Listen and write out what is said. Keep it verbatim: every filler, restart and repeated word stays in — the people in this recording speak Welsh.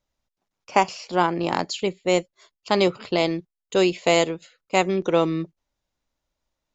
Cellraniad, Ruffydd Llanuwchllyn, Dwyffurf, Cefn Grwm.